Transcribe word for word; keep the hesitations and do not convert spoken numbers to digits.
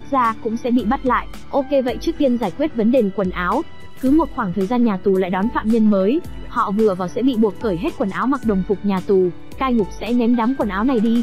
ra cũng sẽ bị bắt lại. Ok, vậy trước tiên giải quyết vấn đề quần áo. Cứ một khoảng thời gian nhà tù lại đón phạm nhân mới, họ vừa vào sẽ bị buộc cởi hết quần áo mặc đồng phục nhà tù, cai ngục sẽ ném đám quần áo này đi.